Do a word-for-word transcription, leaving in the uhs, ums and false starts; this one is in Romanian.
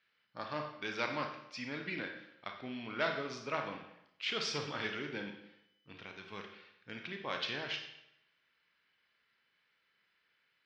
Aha, dezarmat. Ține-l bine. Acum leagă-l zdravăn. Ce-o să mai râdem? Într-adevăr, în clipa aceea